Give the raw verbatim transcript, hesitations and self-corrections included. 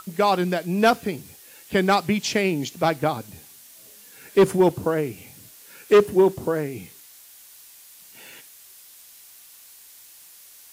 God, and that nothing cannot be changed by God. If we'll pray. If we'll pray.